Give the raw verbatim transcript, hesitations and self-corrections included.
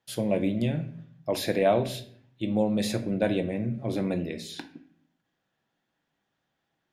Són la vinya, els cereals i molt més secundàriament els ametllers.